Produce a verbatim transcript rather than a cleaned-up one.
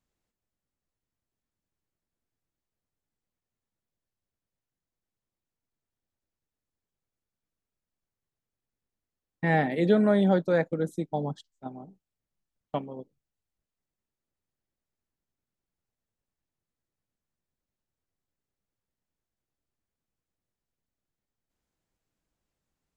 হ্যাঁ, এই জন্যই হয়তো অ্যাকুরেসি কম আসছে আমার, সম্ভবত।